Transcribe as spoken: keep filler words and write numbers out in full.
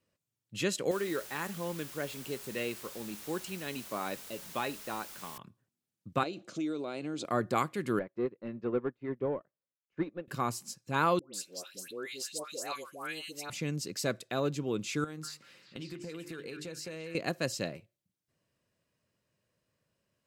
Just order your at-home impression kit today for only fourteen ninety-five at Byte dot com. Byte clear liners are doctor-directed and delivered to your door. Treatment costs thousands of options, accept eligible insurance, and you can pay with your H S A, F S A.